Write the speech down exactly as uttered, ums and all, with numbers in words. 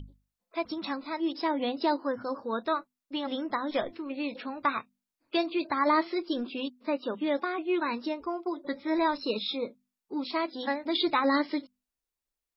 他经常参与校园教会和活动，并领导者驻日崇拜。根据达拉斯警局在九月八日晚间公布的资料显示，误杀吉恩的是达拉斯